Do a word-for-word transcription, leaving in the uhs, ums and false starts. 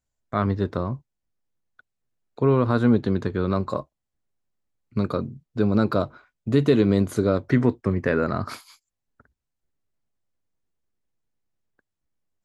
あ、見てた。これ俺初めて見たけど、なんか、なんか、でもなんか、出てるメンツがピボットみたいだな。